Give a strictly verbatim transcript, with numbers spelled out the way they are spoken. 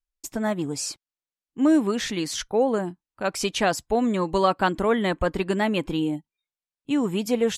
Остановилась. Мы вышли из школы, как сейчас помню, была контрольная по тригонометрии, и увидели,